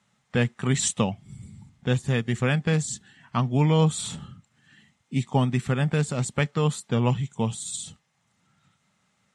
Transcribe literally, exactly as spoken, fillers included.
de Cristo desde diferentes ángulos y con diferentes aspectos teológicos.